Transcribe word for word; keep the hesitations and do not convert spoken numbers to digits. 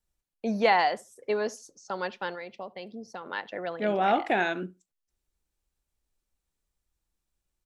Yes, it was so much fun, Rachel. Thank you so much. I really You're welcome. It.